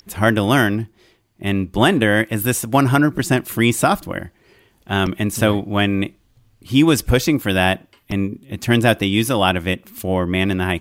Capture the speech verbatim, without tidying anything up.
It's hard to learn. And Blender is this one hundred percent free software. Um, and so right. when he was pushing for that, and it turns out they use a lot of it for Man in the High